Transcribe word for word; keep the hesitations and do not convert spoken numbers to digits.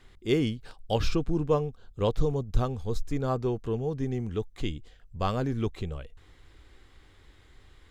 এই অশ্বপূর্বাং রথমধ্যাং হস্তিনাদ প্রমোদিনীম লক্ষ্মী বাঙালির লক্ষ্মী নয়।